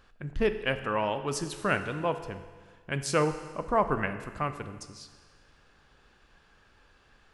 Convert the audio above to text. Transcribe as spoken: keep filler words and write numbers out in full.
And Pitt, after all, was his friend and loved him, and so a proper man for confidences.